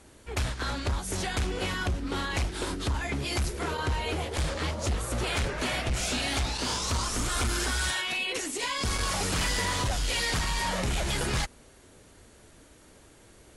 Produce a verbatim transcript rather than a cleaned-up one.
I'm all strung out, my heart is fried. I just can't get you off my mind. 'Cause your love, your love, your love is my